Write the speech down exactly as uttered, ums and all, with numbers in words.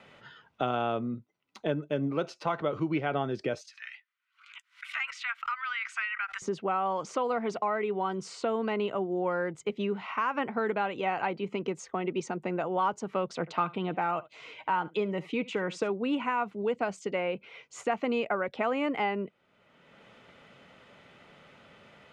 Um, and, and let's talk about who we had on as guests today. Thanks, Jeff. I'm really excited about this as well. Solar has already won so many awards. If you haven't heard about it yet, I do think it's going to be something that lots of folks are talking about um, in the future. So we have with us today Stephanie Arakelian and